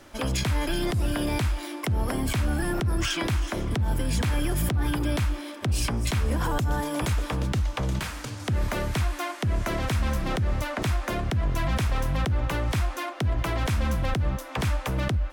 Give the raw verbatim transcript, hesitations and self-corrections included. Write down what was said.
Going through emotion, love is where you'll find it. Listen to your heart.